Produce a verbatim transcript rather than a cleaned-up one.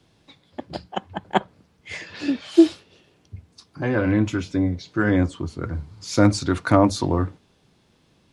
I had an interesting experience with a sensitive counselor.